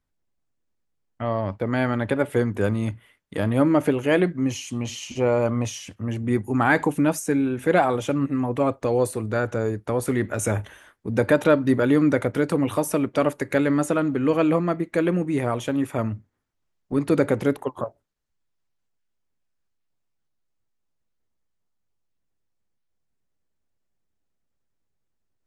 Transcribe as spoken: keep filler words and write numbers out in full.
اه تمام، انا كده فهمت يعني. يعني هما في الغالب مش مش مش مش بيبقوا معاكوا في نفس الفرق علشان موضوع التواصل ده، ت- التواصل يبقى سهل. والدكاترة بيبقى ليهم دكاترتهم الخاصة اللي بتعرف تتكلم مثلا باللغة اللي هما بيتكلموا بيها علشان يفهموا، وانتوا دكاترتكم الخاصة.